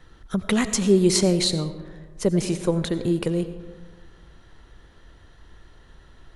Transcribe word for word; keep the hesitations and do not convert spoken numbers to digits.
"I'm glad to hear you say so," said Missus Thornton eagerly.